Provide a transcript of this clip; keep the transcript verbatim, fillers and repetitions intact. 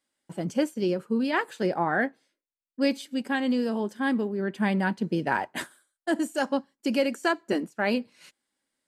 authenticity of who we actually are, which we kind of knew the whole time, but we were trying not to be that. So to get acceptance, right?